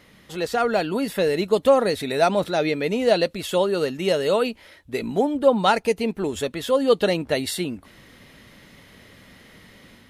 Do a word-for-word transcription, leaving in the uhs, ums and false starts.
Les habla Luis Federico Torres y le damos la bienvenida al episodio del día de hoy de Mundo Marketing Plus, episodio treinta y cinco.